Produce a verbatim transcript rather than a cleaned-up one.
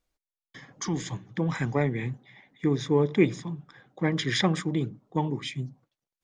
祝讽东汉官员，又说对讽官至尚书令光禄勋。